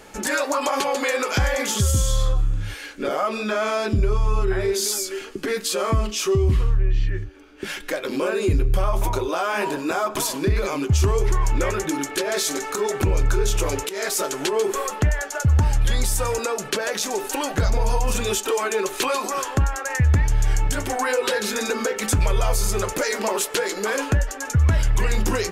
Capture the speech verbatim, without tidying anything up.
Deal with my homie and them angels. Now I'm not new to this, bitch, I'm true. Got the money and the power, fuck a lie and deny, pussy nigga, I'm the truth. Known to do the dash in the coupe, blowing good, strong gas out the roof. You ain't sold no bags, you a fluke. Got more hoes in your story than a flute. Dip a real legend in the making, took my losses and I paid my respect, man. Green brick.